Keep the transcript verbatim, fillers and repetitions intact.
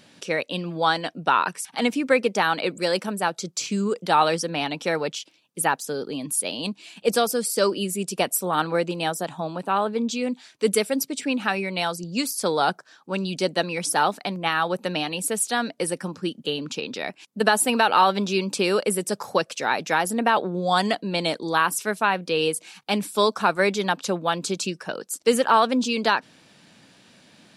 in one box. And if you break it down, it really comes out to two dollars a manicure, which is absolutely insane. It's also so easy to get salon-worthy nails at home with Olive and June. The difference between how your nails used to look when you did them yourself and now with the Mani system is a complete game changer. The best thing about Olive and June too is it's a quick dry. Dries in about one minute, lasts for five days, and full coverage in up to one to two coats. Visit olive and june dot com.